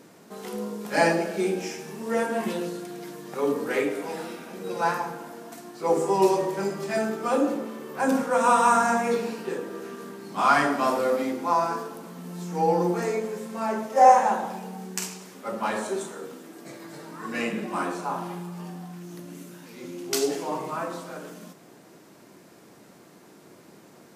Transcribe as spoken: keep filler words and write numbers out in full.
And each reminisced, so grateful and glad, so full of contentment and pride. My mother, meanwhile, strolled away with my dad, but my sister remained at my side. She pulled on my sweater,